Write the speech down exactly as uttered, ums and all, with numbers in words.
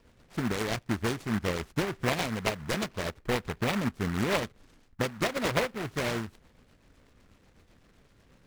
Sunday, accusations are still flying about Democrats' poor performance in New York, but Governor Hochul says